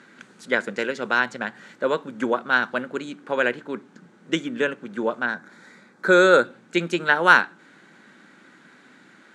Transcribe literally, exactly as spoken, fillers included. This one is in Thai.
อยากสนใจเรื่องชาวบ้านใช่ไหมแต่ว่ากูยั่วมากวันนั้นกูได้พอเวลาที่กูได้ยินเรื่องแล้วกูยั่วมากคือจริงๆแล้วอ่ะ